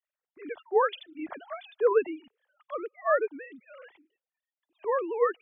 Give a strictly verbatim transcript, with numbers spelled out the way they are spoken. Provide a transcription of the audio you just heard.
and of course even hostility on the part of mankind. Our Lord